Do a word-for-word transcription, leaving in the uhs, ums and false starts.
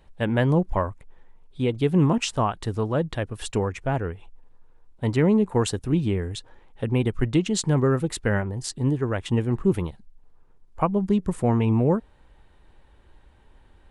At Menlo Park, he had given much thought to the lead type of storage battery, and during the course of three years had made a prodigious number of experiments in the direction of improving it, probably performing more